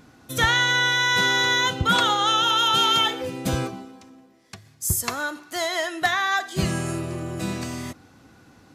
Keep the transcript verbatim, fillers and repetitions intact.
Something about you